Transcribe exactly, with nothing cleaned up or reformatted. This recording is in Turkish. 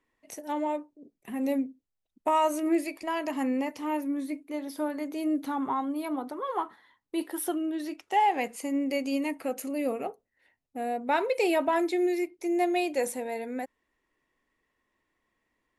Evet, ama hani bazı müziklerde hani ne tarz müzikleri söylediğini tam anlayamadım ama bir kısım müzikte evet senin dediğine katılıyorum. Ee, Ben bir de yabancı müzik dinlemeyi de severim.